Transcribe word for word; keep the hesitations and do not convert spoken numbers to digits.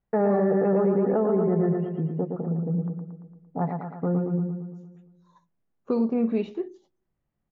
A, a, Liga, a Liga da Justiça, pronto. Acho que foi. Foi o último que viste?